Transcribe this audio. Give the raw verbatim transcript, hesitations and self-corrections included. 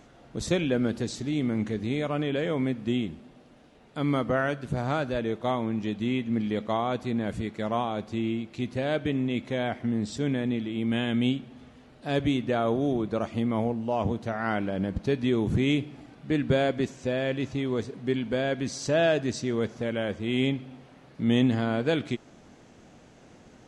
وسلم تسليما كثيرا إلى يوم الدين. أما بعد، فهذا لقاء جديد من لقاءاتنا في قراءة كتاب النكاح من سنن الإمام أبي داود رحمه الله تعالى. نبتدئ فيه بالباب الثالث بالباب السادس والثلاثين من هذا الكتاب.